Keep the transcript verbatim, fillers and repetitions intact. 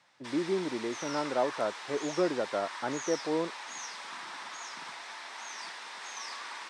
living रिलेशनान रावतात हें उघड जाता आनी तें पळोवन